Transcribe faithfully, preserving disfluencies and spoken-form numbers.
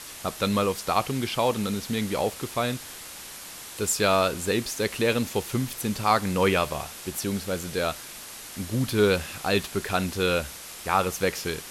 Hab dann mal aufs Datum geschaut und dann ist mir irgendwie aufgefallen, dass ja selbsterklärend vor fünfzehn Tagen Neujahr war, beziehungsweise der gute, altbekannte Jahreswechsel.